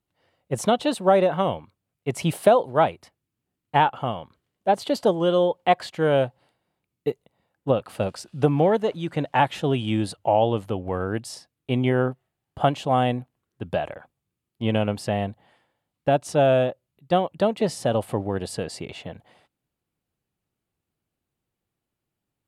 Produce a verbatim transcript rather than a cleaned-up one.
It's not just right at home. It's he felt right at home. That's just a little extra. It, look, folks, the more that you can actually use all of the words in your punchline, the better. You know what I'm saying? That's uh, don't don't just settle for word association.